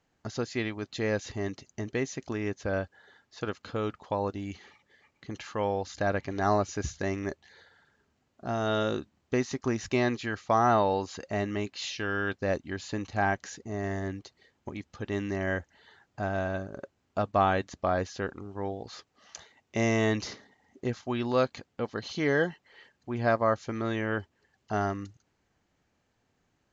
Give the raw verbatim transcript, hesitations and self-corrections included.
associated with J S Hint, and basically it's a sort of code quality control static analysis thing that uh, basically scans your files and makes sure that your syntax and what you've put in there uh, abides by certain rules. And if we look over here, we have our familiar um,